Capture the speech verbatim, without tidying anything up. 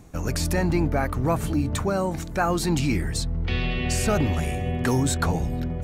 extending back roughly twelve thousand years, suddenly goes cold.